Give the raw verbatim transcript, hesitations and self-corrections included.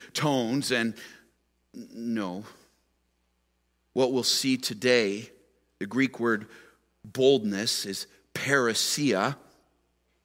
tones. And no, what we'll see today, the Greek word boldness is parousia.